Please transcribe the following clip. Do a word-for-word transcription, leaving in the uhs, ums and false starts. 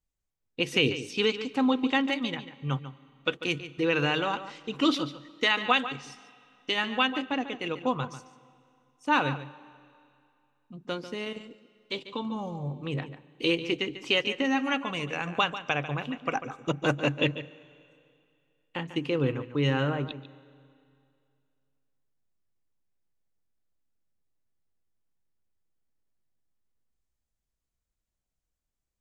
Ese, si ves que está muy picante, mira, no, porque de verdad lo ha... Incluso te dan guantes, te dan guantes para que te lo comas, ¿sabes? Entonces, es como, mira, eh, si, te- si a ti te dan una comida y te dan guantes para comerla, es por algo. Así que bueno, cuidado allí.